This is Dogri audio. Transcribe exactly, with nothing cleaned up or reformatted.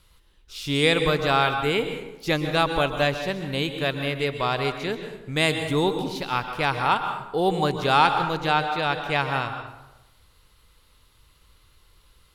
शेयर बजार दे चंगा प्रदर्शन नेईं करने दे बारे च में जो किश आखेआ हा, ओह् मजाक-मजाक च आखेआ हा।